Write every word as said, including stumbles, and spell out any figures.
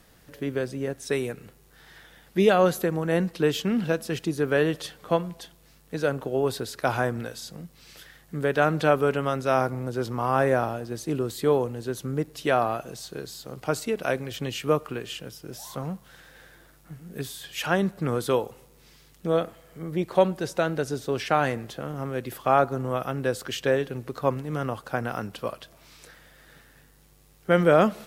wie wir sie jetzt sehen. Wie aus dem Unendlichen letztlich diese Welt kommt, ist ein großes Geheimnis. Im Vedanta würde man sagen, es ist Maya, es ist Illusion, es ist Mithya, es ist, passiert eigentlich nicht wirklich, es ist, es scheint nur so. Nur, wie kommt es dann, dass es so scheint? Haben wir die Frage nur anders gestellt und bekommen immer noch keine Antwort. Wenn wir